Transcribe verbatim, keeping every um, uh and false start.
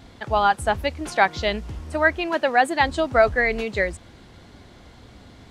while at Suffolk Construction to working with a residential broker in New Jersey.